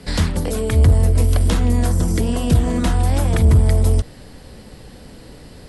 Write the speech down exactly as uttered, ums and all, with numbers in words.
Everything I see in my head.